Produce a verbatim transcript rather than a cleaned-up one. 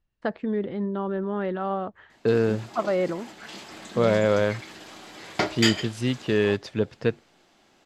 Ça cumule énormément et là, le Euh, travail est long. ouais, ouais. Puis tu dis que tu voulais peut-être